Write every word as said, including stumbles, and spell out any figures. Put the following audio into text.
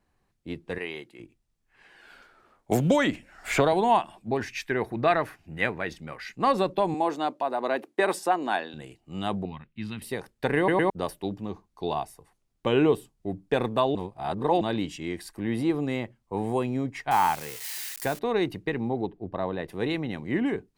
И третий. В бой все равно больше четырех ударов не возьмешь. Но зато можно подобрать персональный набор изо всех трех доступных классов. Плюс у пердалов в наличии эксклюзивные вонючары, которые теперь могут управлять временем или